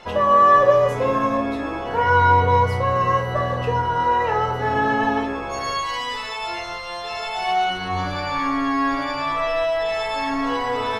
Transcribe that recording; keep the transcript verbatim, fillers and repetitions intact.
God is yet to crown us with the joy of heaven.